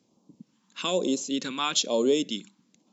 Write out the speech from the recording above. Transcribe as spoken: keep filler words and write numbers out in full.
How is it much already?